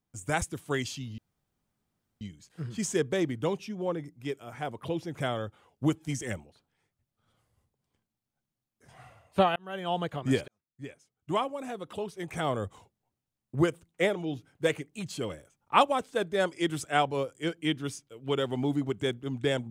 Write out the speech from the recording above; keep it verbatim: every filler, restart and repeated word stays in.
That's the phrase she used. Mm-hmm. She said, baby, don't you want to get uh, have a close encounter with these animals? Sorry, I'm writing all my comments yeah. down. Yes. Do I want to have a close encounter with animals that can eat your ass? I watched that damn Idris Elba, Idris whatever movie with that them damn